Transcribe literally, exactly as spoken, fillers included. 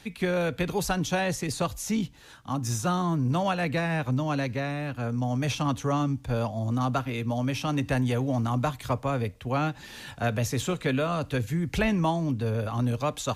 Que Pedro Sanchez est sorti en disant non à la guerre, non à la guerre, mon méchant Trump, on embarque, mon méchant Netanyahou, on n'embarquera pas avec toi. Euh, ben c'est sûr que là, tu as vu plein de monde en Europe sortir